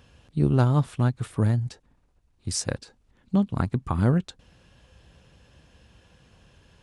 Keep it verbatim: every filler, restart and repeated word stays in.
"You laugh like a friend," he said, "not like a pirate."